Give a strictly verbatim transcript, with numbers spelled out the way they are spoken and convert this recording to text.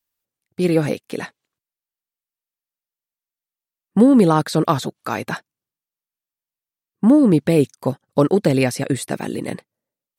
Pirjo Heikkilä. Muumilaakson asukkaita. Muumipeikko on utelias ja ystävällinen.